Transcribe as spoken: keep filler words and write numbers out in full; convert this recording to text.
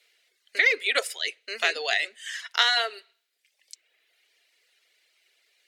Very beautifully, mm-hmm. by the way. Um,